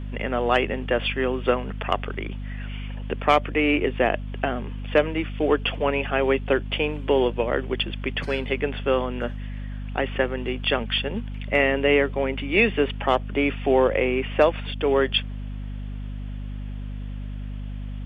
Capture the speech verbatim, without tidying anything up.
in a light industrial zone property. The property is at um, seventy-four twenty Highway thirteen Boulevard, which is between Higginsville and the I seventy junction. And they are going to use this property for a self-storage